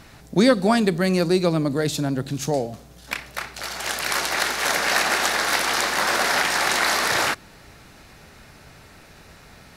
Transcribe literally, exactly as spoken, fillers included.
We are going to bring illegal immigration under control.